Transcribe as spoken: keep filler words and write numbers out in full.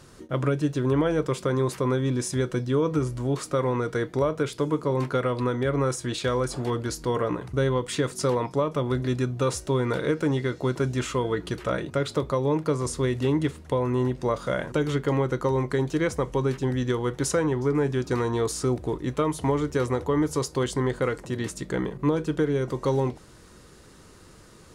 Обратите внимание, то, что они установили светодиоды с двух сторон этой платы, чтобы колонка равномерно освещалась в обе стороны. Да и вообще в целом плата выглядит достойно, это не какой-то дешевый Китай. Так что колонка за свои деньги вполне неплохая. Также, кому эта колонка интересна, под этим видео в описании вы найдете на нее ссылку, и там сможете ознакомиться с точными характеристиками. Ну а теперь я эту колонку